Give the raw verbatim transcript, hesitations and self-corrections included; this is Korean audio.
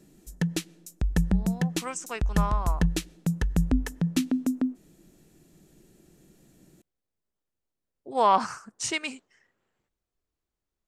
오, 그럴 수가 있구나. 우와, 취미.